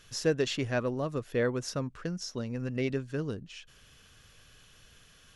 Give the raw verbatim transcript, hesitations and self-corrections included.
said that she had a love affair with some princeling in the native village.